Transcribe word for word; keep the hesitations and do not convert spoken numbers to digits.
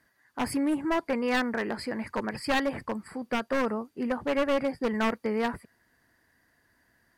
Asimismo tenían relaciones comerciales con Futa Toro y los bereberes del norte de África.